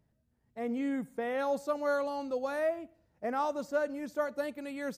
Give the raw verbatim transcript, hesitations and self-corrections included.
and you fail somewhere along the way, and all of a sudden you start thinking to yourself,